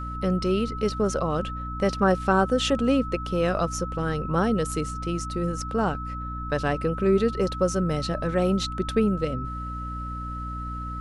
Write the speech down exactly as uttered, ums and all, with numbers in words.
Indeed, it was odd that my father should leave the care of supplying my necessities to his clerk, but I concluded it was a matter arranged between them.